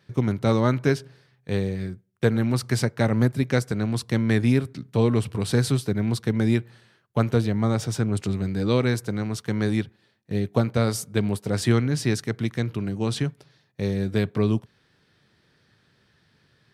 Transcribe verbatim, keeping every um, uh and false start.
he comentado antes, eh, tenemos que sacar métricas, tenemos que medir todos los procesos, tenemos que medir cuántas llamadas hacen nuestros vendedores, tenemos que medir eh, cuántas demostraciones, si es que aplica en tu negocio, eh, de producto.